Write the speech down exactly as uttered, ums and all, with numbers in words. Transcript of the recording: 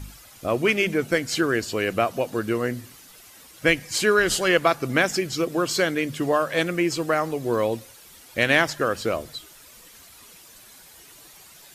Uh, we need to think seriously about what we're doing. Think seriously about the message that we're sending to our enemies around the world, and ask ourselves,